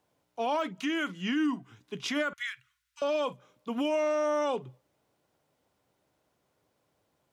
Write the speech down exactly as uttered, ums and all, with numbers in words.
I give you the champion of the world!